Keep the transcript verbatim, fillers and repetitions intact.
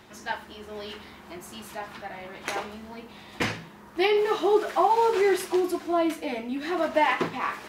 stuff easily and see stuff that I write down easily. Then hold all of your school supplies in. You have a backpack.